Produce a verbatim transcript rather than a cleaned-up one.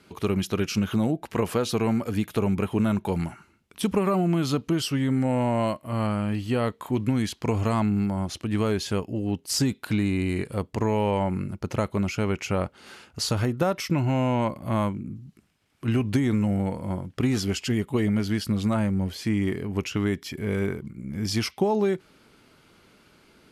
доктором історичних наук, професором Віктором Брехуненком. Цю програму ми записуємо як одну із програм, сподіваюся, у циклі про Петра Конашевича Сагайдачного, людину, прізвище якої ми, звісно, знаємо всі, вочевидь, зі школи.